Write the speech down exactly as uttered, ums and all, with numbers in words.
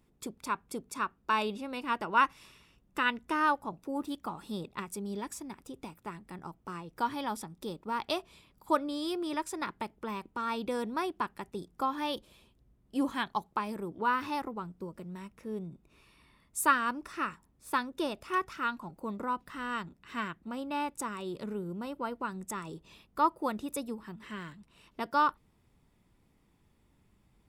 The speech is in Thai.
ฉุบฉับฉุบฉับไปใช่ไหมคะแต่ว่าการก้าวของผู้ที่ก่อเหตุอาจจะมีลักษณะที่แตกต่างกันออกไปก็ให้เราสังเกตว่าเอ๊ะคนนี้มีลักษณะแปลกๆไปเดินไม่ปกติก็ให้อยู่ห่างออกไปหรือว่าให้ระวังตัวกันมากขึ้นสามค่ะสังเกตท่าทางของคนรอบข้างหากไม่แน่ใจหรือไม่ไว้วางใจก็ควรที่จะอยู่ห่างๆแล้วก็